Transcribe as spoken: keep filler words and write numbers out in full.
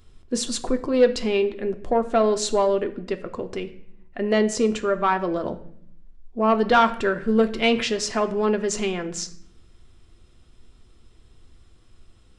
This was quickly obtained, and the poor fellow swallowed it with difficulty, and then seemed to revive a little, while the doctor, who looked anxious, held one of his hands.